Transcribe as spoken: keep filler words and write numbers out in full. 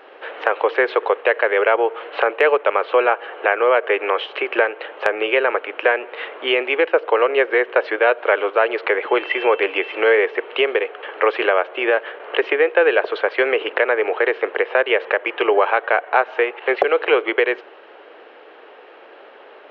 San José Xocoteaca de Bravo, Santiago Tamazola, La Nueva Tenochtitlan, San Miguel Amatitlán y en diversas colonias de esta ciudad tras los daños que dejó el sismo del diecinueve de septiembre. Rosy Labastida, presidenta de la Asociación Mexicana de Mujeres Empresarias, capítulo Oaxaca A C, mencionó que los víveres